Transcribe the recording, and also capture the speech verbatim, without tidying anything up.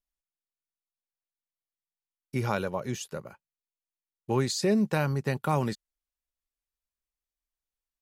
Ihaileva ystävä. Voi sentään miten kaunis.